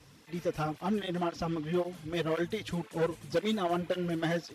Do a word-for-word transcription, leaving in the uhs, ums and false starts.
तथा अन्य निर्माण सामग्रियों में रॉयल्टी छूट और जमीन आवंटन में महज